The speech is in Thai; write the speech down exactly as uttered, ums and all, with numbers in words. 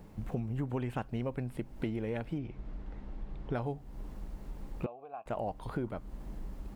ผมอยู่บริษัทนี้มาเป็นสิบปีเลยอะพี่แล้วแล้วเวลาจะออกก็คือแบบ